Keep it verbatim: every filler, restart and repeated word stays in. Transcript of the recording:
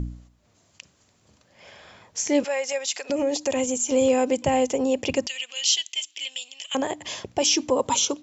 Слепая девочка думает, что родители ее обитают. Они ей приготовили большой тест пельменей. Она пощупала, пощупала.